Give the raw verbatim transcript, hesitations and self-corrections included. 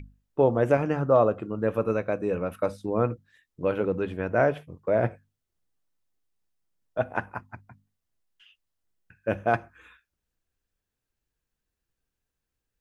Pô, mas a nerdola que não levanta da cadeira, vai ficar suando igual jogador de verdade, pô? Qual é?